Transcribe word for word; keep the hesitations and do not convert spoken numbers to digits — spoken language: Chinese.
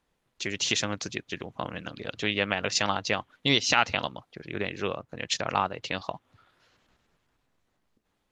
就是提升了自己的这种方面能力了，就也买了香辣酱，因为夏天了嘛，就是有点热，感觉吃点辣的也挺好。